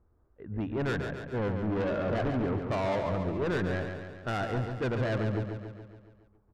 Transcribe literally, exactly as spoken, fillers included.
the internet, or via a video call on the internet, uh, instead of having to